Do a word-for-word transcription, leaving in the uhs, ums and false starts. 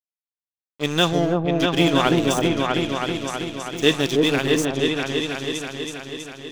إنه جبريل عليه السلام. سيدنا جبريل عليه السلام